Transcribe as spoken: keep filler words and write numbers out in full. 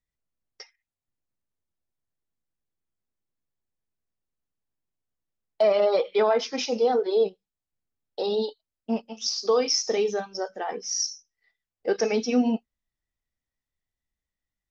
É, eu acho que eu cheguei a ler em um- uns dois, três anos atrás. Eu também tenho um.